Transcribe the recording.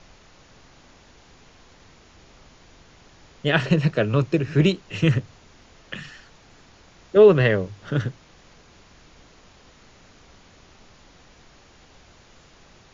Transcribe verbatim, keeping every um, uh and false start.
いや、あれだから乗ってるふり。そうだよ。